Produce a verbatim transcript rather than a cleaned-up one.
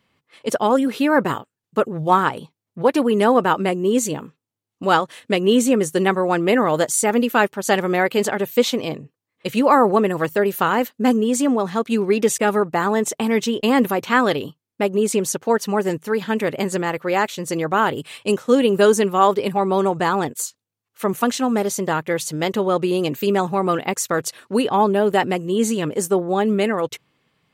It's all you hear about. But why? What do we know about magnesium? Well, magnesium is the number one mineral that seventy-five percent of Americans are deficient in. If you are a woman over thirty-five, magnesium will help you rediscover balance, energy, and vitality. Magnesium supports more than three hundred enzymatic reactions in your body, including those involved in hormonal balance. From functional medicine doctors to mental well-being and female hormone experts, we all know that magnesium is the one mineral to